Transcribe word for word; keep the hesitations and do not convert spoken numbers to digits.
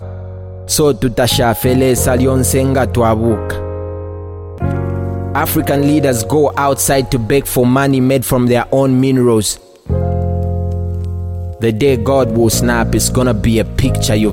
so tutashafelesa lyonse nga twabuka. African leaders go outside to beg for money made from their own minerals. The day God will snap is gonna be a picture you